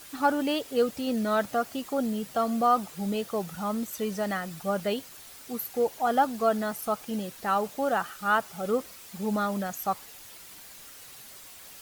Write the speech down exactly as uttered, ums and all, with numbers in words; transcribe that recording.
उनीहरूले एउटी नर्तकीको नितम्ब घुमेको भ्रम सृजना गर्दै उसको अलग गर्न सकिने टाउको र हातहरू घुमाउन सक्